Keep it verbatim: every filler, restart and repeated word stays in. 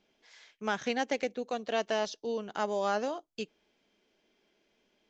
Imagínate que tú contratas un abogado y